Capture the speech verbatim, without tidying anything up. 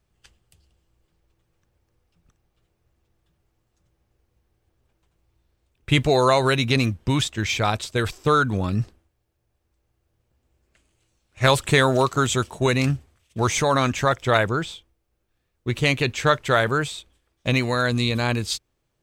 People are already getting booster shots, their third one. Healthcare workers are quitting. We're short on truck drivers. We can't get truck drivers anywhere in the United States.